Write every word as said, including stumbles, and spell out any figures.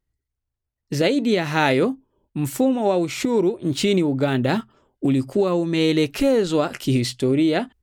Zaidi ya hayo, mfumo wa ushuru nchini Uganda ulikuwa umeelekezwa kihistoria